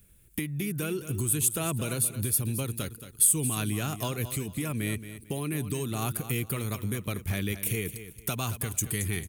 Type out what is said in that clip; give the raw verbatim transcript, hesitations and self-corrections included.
ٹڈی دل گزشتہ برس دسمبر تک صومالیہ اور ایتھوپیا میں پونے دو لاکھ ایکڑ رقبے پر پھیلے کھیت تباہ کر چکے ہیں۔